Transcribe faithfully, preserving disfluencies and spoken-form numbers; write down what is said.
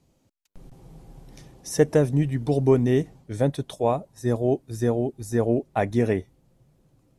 sept avenue du Bourbonnais, vingt-trois, zéro zéro zéro à Guéret